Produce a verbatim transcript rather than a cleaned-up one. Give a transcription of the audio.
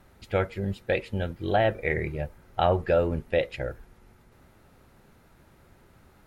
Start your inspection of the lab area. I'll go and fetch her.